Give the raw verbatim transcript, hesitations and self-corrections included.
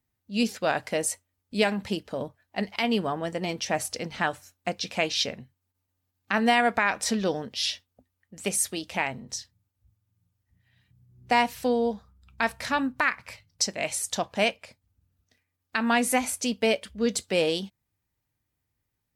youth workers, young people, and anyone with an interest in health education. And they're about to launch this weekend. Therefore, I've come back to this topic, and my zesty bit would be